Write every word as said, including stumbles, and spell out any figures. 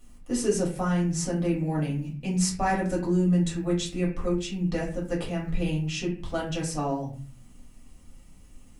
This is a fine Sunday morning, in spite of the gloom into which the approaching death of the campaign should plunge us all.